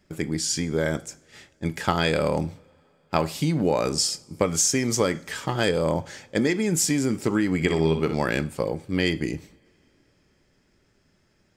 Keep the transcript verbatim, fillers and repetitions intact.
I think we see that in Kaio, how he was, but it seems like Kaio, and maybe in season three we get a little bit more info, maybe.